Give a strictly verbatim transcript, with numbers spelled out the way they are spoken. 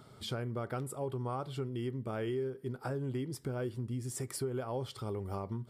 scheinbar ganz automatisch und nebenbei in allen Lebensbereichen diese sexuelle Ausstrahlung haben.